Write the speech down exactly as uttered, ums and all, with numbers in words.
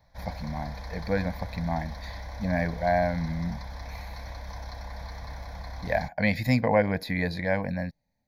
fucking mind. It blows my fucking mind. You know, um, yeah. I mean, if you think about where we were two years ago, and then